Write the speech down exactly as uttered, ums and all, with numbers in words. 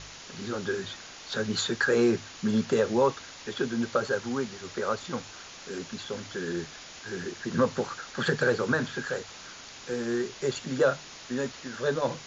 disons, de services secrets, militaires ou autres, bien sûr de ne pas avouer des opérations euh, qui sont euh, euh, évidemment pour, pour cette raison même secrètes. Euh, Est-ce qu'il y a une, vraiment